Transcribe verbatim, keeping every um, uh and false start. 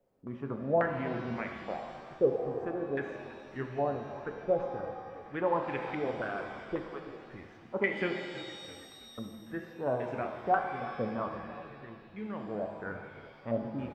We should have warned you you might fall. So consider this your warning, but trust us. We don't want you to feel bad. Stick with this piece. Okay, so um, this uh, is about Scott Finelli. He's a funeral director, and he